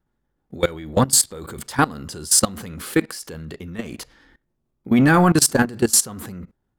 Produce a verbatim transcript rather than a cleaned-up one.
Where we once spoke of talent as something fixed and innate, we now understand it as something